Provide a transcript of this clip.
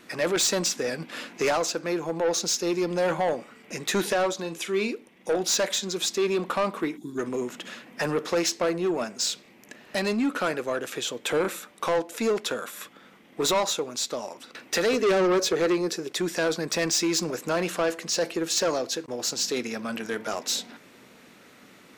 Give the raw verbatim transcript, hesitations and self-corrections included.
And ever since then, the Owls have made Holm Olsen Stadium their home. In two thousand three, old sections of stadium concrete were removed and replaced by new ones. And a new kind of artificial turf, called field turf, was also installed. Today, the Alouettes are heading into the two thousand ten season with ninety-five consecutive sellouts at Molson Stadium under their belts.